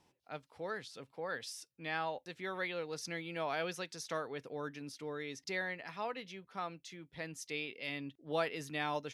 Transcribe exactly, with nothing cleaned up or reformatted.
Of course, of course. Now, if you're a regular listener, you know I always like to start with origin stories. Darren, how did you come to Penn State and what is now the